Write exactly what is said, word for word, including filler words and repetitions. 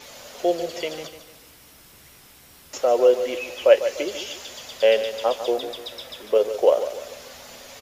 Home team sour deep fried fish and apam berkuah.